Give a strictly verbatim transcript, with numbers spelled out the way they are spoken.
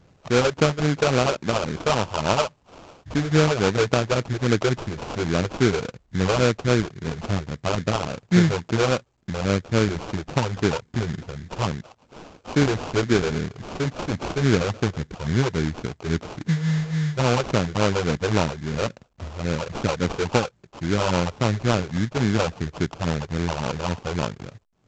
各位嘉宾家来，晚上好。今天我为大家提供的歌曲是来自 Mariah Carey 演唱的《Bye Bye》。这首歌 Mariah Carey 是创作并原唱的，是写给失去亲人或者朋友的一首歌曲，让我想到了我的姥爷。还有小的时候，只要放假一定要回去看我的姥姥和姥爷。